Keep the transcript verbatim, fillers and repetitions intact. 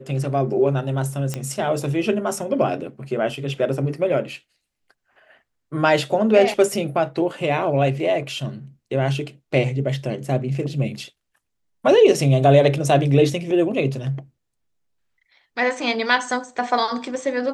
tem seu valor na animação essencial. Eu só vejo animação dublada, porque eu acho que as piadas são muito melhores. Mas quando é, É, tipo assim, com ator real, live action, eu acho que perde bastante, sabe? Infelizmente. Mas é isso, assim, a galera que não sabe inglês tem que ver de algum jeito, né? mas assim, a animação que você tá falando que você viu